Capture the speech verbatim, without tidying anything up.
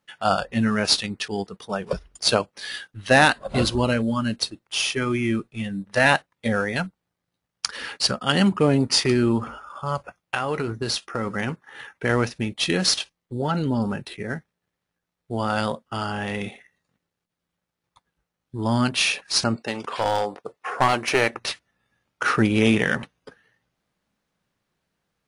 uh, interesting tool to play with. So that is what I wanted to show you in that area. So I am going to hop out of this program. Bear with me just one moment here while I launch something called the Project Creator.